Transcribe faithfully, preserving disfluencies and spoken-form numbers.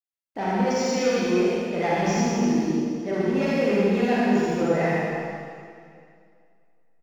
També es creia, per a més intuir, que el dia que venia la cosidora.